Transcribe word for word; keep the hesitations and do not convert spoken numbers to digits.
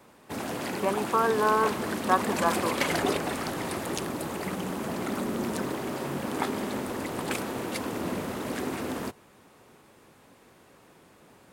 Jennifer loves gato-gato.